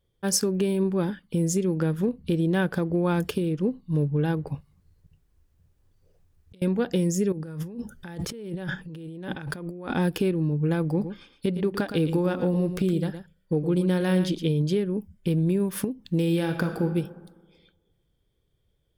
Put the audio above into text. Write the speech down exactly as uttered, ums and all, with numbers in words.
Amaaso g'embwa enzirugavu erina akaguwa akeeru mu bulago. Embwa enzirugavu ate era ng'erina akaguwa akeeru mu bulago edduka egoba omupiira ogulina langi enjeru, emmyufu n'eya kakobe.